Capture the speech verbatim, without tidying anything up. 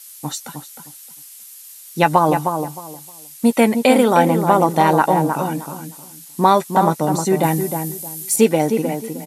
Ja valo. Miten erilainen valo täällä onkaan. Malttamaton sydän, sivelti.